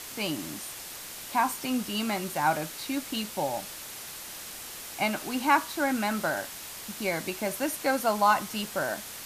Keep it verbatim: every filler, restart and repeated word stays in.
things, casting demons out of two people. And we have to remember here, because this goes a lot deeper,